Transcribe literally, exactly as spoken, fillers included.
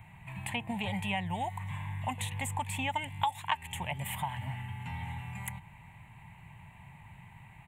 treten wir in Dialog und diskutieren auch aktuelle Fragen.